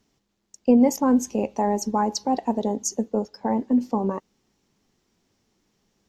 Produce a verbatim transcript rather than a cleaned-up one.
In this landscape there is widespread evidence of both current and former.